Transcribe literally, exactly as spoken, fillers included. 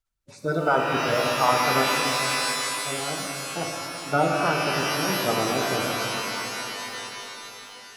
Kuşları belki de arkadaşlar belki arkadaşlarım zamana çalışır.